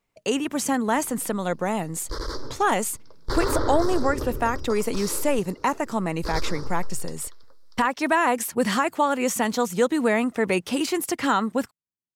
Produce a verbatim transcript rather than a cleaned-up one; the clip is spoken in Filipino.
eighty percent less than similar brands. Plus, Quince only works with factories that use safe and ethical manufacturing practices. Pack your bags with high-quality essentials you'll be wearing for vacations to come with